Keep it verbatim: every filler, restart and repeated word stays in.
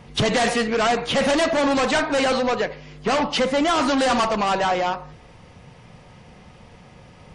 Kedersiz bir hayat, kefene konulacak ve yazılacak. Yahu kefeni hazırlayamadım hala ya.